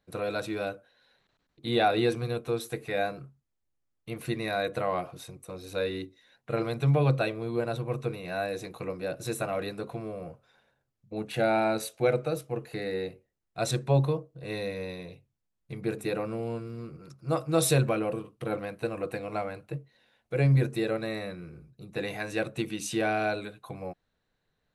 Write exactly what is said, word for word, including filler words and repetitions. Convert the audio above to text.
dentro de la ciudad y a diez minutos te quedan infinidad de trabajos. Entonces ahí realmente en Bogotá hay muy buenas oportunidades. En Colombia se están abriendo como muchas puertas porque hace poco eh, invirtieron un, no, no sé el valor realmente, no lo tengo en la mente, pero invirtieron en inteligencia artificial, como